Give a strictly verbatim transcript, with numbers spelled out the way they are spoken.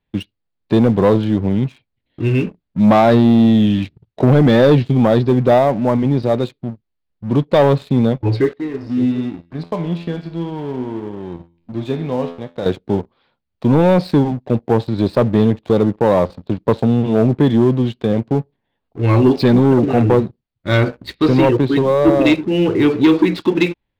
tenebrosos e ruins. Uhum. Mas com remédio e tudo mais, deve dar uma amenizada, tipo, brutal, assim, né? Com certeza. E principalmente antes do, do diagnóstico, né, cara? Tipo, tu não nasceu, como posso dizer, sabendo que tu era bipolar. Tu passou um longo período de tempo uma loucura, sendo, como, é, tipo sendo assim, uma eu pessoa... Fui com, eu, eu fui descobrir